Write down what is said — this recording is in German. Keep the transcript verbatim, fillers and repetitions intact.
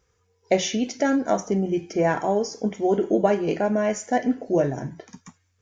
Er schied dann aus dem Militär aus und wurde Oberjägermeister in Kurland.